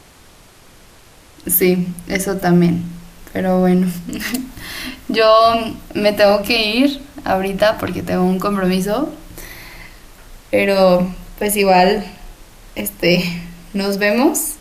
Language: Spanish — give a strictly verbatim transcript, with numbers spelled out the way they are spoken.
Sí, eso también. Pero bueno, yo me tengo que ir ahorita porque tengo un compromiso, pero pues igual, este, nos vemos